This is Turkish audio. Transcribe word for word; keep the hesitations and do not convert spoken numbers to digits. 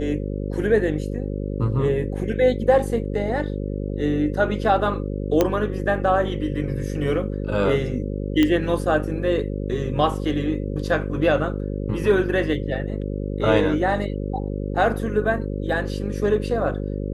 e, kulübe demişti. Hı hı. E, kulübeye gidersek de eğer e, tabii ki adam ormanı bizden daha iyi bildiğini düşünüyorum. Evet. E, gecenin o saatinde e, maskeli, bıçaklı bir adam bizi Hı hı. öldürecek yani. E, Aynen. Yani her türlü ben yani şimdi şöyle bir şey var.